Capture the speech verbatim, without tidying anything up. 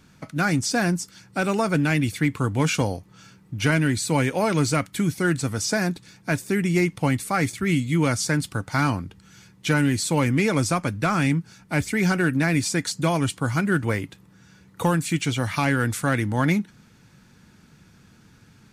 up nine cents at eleven ninety-three per bushel. January soy oil is up two-thirds of a cent at thirty-eight point five three U S cents per pound. January soy meal is up a dime at three hundred ninety-six dollars per hundredweight. Corn futures are higher on Friday morning,